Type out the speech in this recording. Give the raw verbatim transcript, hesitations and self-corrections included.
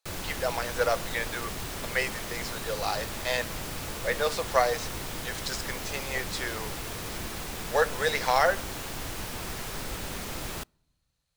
keep that mindset up, you're gonna do amazing things with your life. And by no surprise, you've just continued to work really hard